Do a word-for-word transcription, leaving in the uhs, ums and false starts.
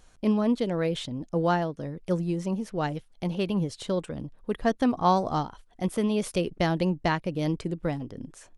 In one generation, a Wilder, ill-using his wife and hating his children, would cut them all off and send the estate bounding back again to the Brandons.